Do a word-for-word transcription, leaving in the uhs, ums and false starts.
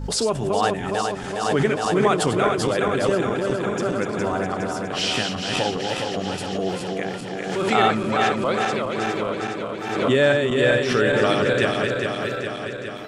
Also have a line out. We're gonna, we might talk about it later. Line out is shambolic almost all of the game. Um, yeah, yeah, true.